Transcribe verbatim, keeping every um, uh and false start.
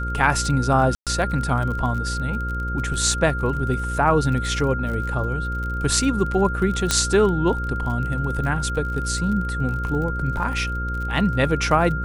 Casting his eyes a second time upon the snake, which was speckled with a thousand extraordinary colours, perceived the poor creature still looked upon him with an aspect that seemed to implore compassion, and never tried